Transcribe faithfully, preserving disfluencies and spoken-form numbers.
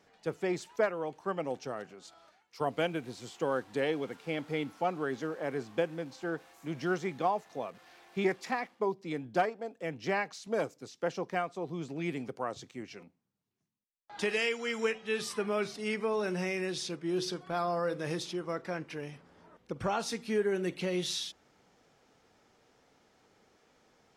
to face federal criminal charges. Trump ended his historic day with a campaign fundraiser at his Bedminster, New Jersey golf club. He attacked both the indictment and Jack Smith, the special counsel who's leading the prosecution. Today we witness the most evil and heinous abuse of power in the history of our country. The prosecutor in the case